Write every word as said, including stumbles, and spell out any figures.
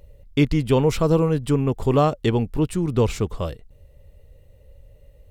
এটি জনসাধারণের জন্য খোলা এবং প্রচুর দর্শক হয়।